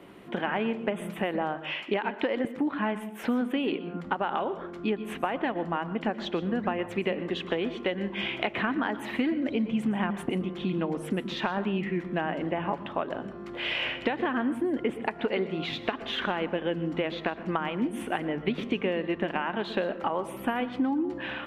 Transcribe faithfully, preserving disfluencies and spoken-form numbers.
Drei Bestseller. Ihr aktuelles Buch heißt Zur See, aber auch Ihr zweiter Roman Mittagsstunde war jetzt wieder im Gespräch, denn er kam als Film in diesem Herbst in die Kinos mit Charlie Hübner in der Hauptrolle. Dörte Hansen ist aktuell die Stadtschreiberin der Stadt Mainz, eine wichtige literarische Auszeichnung.